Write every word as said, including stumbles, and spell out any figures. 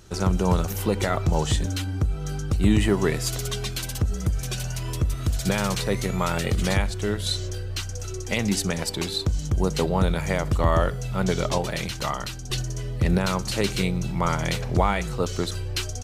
As I'm doing a flick out motion. Use your wrist. Now I'm taking my masters, Andes masters, with the one and a half guard under the O A guard. And now I'm taking my wide clippers